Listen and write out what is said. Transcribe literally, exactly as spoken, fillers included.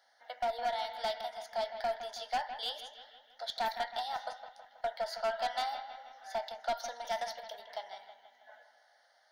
पहली बार आए तो लाइक एंड सब्सक्राइब कर दीजिएगा प्लीज। तो स्टार्ट करते हैं। आपको ऊपर का स्क्रॉल करना है, सेकंड का ऑप्शन में जाकर उस पर क्लिक करना है।